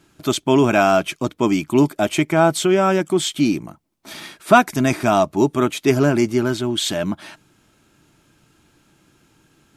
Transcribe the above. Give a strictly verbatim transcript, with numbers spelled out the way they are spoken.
To spoluhráč, odpoví kluk a čeká, co já jako s tím. Fakt nechápu, proč tyhle lidi lezou sem